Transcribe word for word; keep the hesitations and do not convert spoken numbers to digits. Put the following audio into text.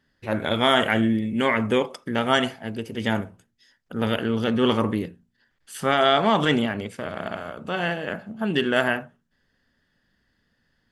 على الأغاني، على نوع الذوق الأغاني حقت الأجانب، الغ- الغ- الدول الغربية. فما أظن يعني ف ض- الحمد لله.